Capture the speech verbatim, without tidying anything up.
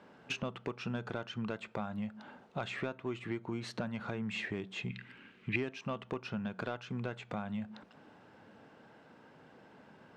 Wieczny odpoczynek racz im dać, Panie, a światłość wiekuista niechaj im świeci. Wieczny odpoczynek racz im dać, Panie,